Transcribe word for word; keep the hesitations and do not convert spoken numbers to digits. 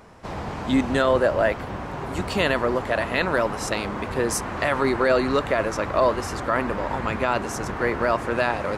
you'd know that like you can't ever look at a handrail the same, because every rail you look at is like, oh, this is grindable. Oh my God, this is a great rail for that. Or